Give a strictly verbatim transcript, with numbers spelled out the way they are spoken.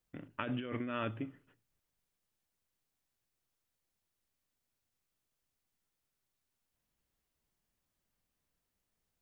aggiornati.